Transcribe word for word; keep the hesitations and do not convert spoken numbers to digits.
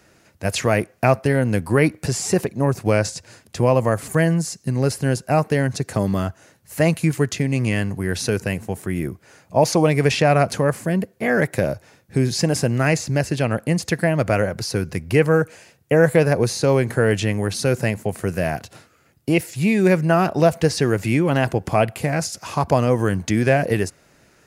That's right, out there in the great Pacific Northwest, to all of our friends and listeners out there in Tacoma, thank you for tuning in. We are so thankful for you. Also want to give a shout out to our friend Erica, who sent us a nice message on our Instagram about our episode, The Giver. Erica, that was so encouraging. We're so thankful for that. If you have not left us a review on Apple Podcasts, hop on over and do that. It is